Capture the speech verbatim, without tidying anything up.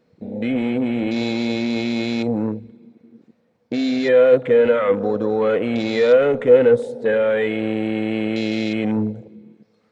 الدين إياك نعبد وإياك نستعين